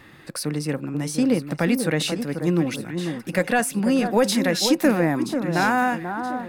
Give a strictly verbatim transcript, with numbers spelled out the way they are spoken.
сексуализированном насилии, на полицию рассчитывать не нужно. И как раз мы очень рассчитываем на